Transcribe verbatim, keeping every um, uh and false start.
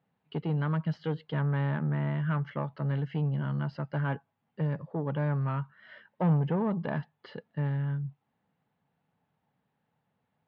innan man kan stryka med, med handflatan eller fingrarna så att det här eh, hårda ömma området eh,